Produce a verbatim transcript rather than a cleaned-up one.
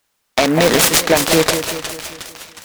M. This is Blanket.